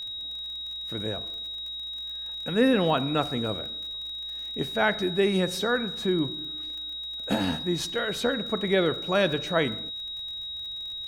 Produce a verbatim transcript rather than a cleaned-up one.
for them. And they didn't want nothing of it. In fact, they had started to they start, started to put together a plan to try and